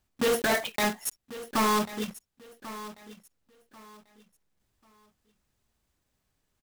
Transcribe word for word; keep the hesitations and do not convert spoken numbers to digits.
los practicantes, los practicantes, los practicantes, los practicantes.